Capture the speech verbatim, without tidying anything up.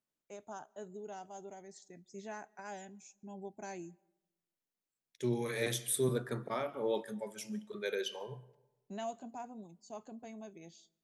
epá, adorava, adorava esses tempos. E já há anos não vou para aí. Tu és pessoa de acampar ou acampavas muito quando eras nova? Não acampava muito, só acampei uma vez.